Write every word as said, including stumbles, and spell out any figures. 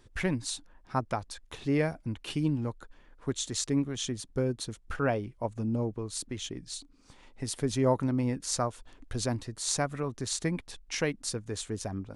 Prince had that clear and keen look which distinguishes birds of prey of the noble species. His physiognomy itself presented several distinct traits of this resemblance.